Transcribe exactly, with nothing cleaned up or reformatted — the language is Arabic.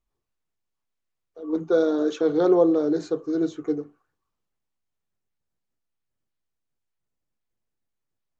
طب وانت شغال ولا لسه بتدرس وكده؟